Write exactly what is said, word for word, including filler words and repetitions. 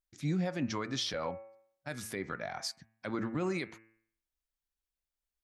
If you have enjoyed the show, I have a favor to ask. I would really appreciate